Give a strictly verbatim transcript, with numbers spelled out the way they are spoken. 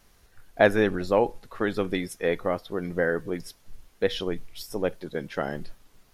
As a result, the crews of these aircraft were invariably specially selected and trained.